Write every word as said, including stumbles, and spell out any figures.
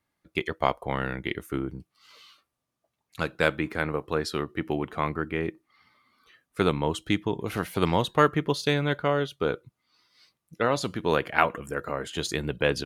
get your popcorn and get your food. Like that'd be kind of a place where people would congregate. For the most people, for, for the most part, people stay in their cars, but there are also people like out of their cars, just in the beds